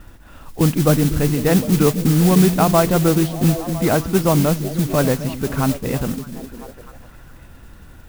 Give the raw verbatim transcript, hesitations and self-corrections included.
Und über den Präsidenten dürften nur Mitarbeiter berichten, die als besonders zuverlässig bekannt wären.